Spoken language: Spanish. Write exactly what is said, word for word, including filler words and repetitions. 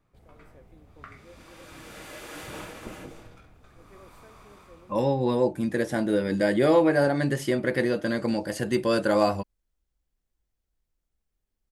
Oh, oh, qué interesante, de verdad. Yo verdaderamente siempre he querido tener como que ese tipo de trabajo.